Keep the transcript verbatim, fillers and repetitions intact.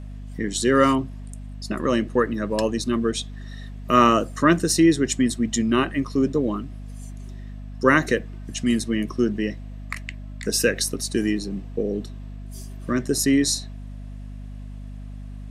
Here's zero. It's not really important. You have all these numbers. Uh, parentheses, which means we do not include the one. Bracket, which means we include the, the six. Let's do these in bold parentheses.